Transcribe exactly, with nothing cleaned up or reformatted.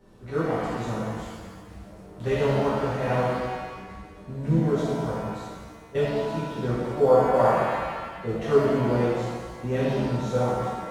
Gear watch designers, they don't want to have numerous components. They want to keep to their core product, the turbine blades, the engine themselves.